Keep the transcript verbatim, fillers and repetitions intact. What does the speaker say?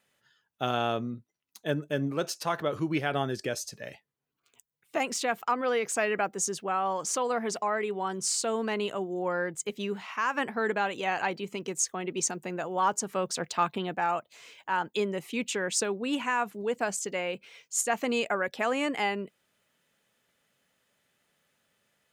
Um, and, and let's talk about who we had on as guests today. Thanks, Jeff. I'm really excited about this as well. Solar has already won so many awards. If you haven't heard about it yet, I do think it's going to be something that lots of folks are talking about um, in the future. So we have with us today Stephanie Arakelian and